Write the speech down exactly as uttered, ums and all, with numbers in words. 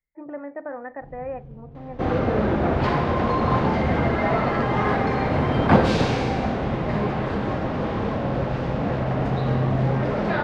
simplemente para una cartera y aquí mucha gente dice,